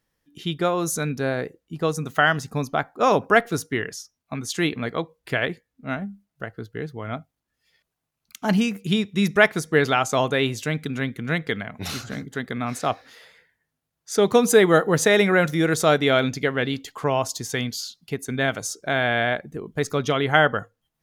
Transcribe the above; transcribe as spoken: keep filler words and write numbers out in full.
he goes and uh, he goes in the pharmacy, comes back, oh, breakfast beers on the street. I'm like, okay, all right, breakfast beers, why not? And he he these breakfast beers last all day. He's drinking, drinking, drinking now. He's drink, drinking nonstop. So come today, we're we're sailing around to the other side of the island to get ready to cross to Saint Kitts and Nevis, uh, a place called Jolly Harbour.